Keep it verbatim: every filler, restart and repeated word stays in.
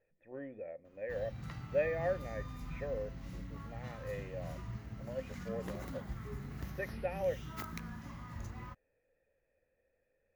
through them, and they are they are nice and short. This is not a uh, commercial for them, but six dollars.